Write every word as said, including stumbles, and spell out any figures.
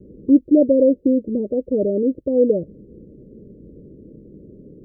इतलें बरें सूख म्हाका खऱ्यांनीच पावल्या.